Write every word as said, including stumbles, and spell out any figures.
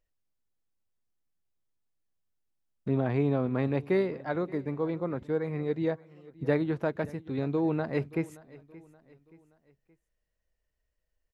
Me imagino, me imagino. Es que algo que tengo bien conocido de la ingeniería, ya que yo estaba casi estudiando una, es que